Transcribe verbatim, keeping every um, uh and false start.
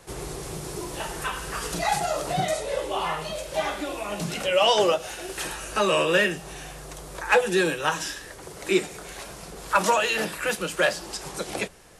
Come on, dear old. Hello, Lynn. How you doing, lass? Here, I brought you a Christmas present.